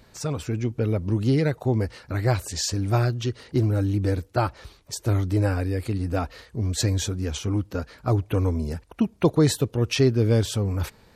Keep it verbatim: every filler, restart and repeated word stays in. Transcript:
Stanno su e giù per la brughiera come ragazzi selvaggi in una libertà straordinaria che gli dà un senso di assoluta autonomia. Tutto questo procede verso una